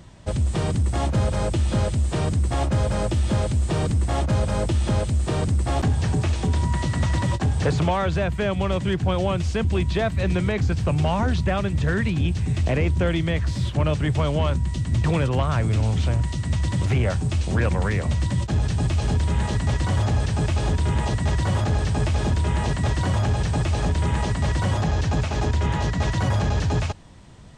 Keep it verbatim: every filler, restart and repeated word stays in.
It's Mars F M one oh three point one. Simply Jeff in the mix. It's the Mars Down and Dirty at eight thirty mix. one oh three point one. Doing it live, you know what I'm saying? Via Real to Real.